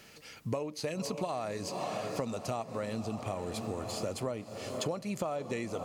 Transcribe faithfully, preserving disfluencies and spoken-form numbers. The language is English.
boats, and supplies from the top brands in power sports. That's right, twenty-five days of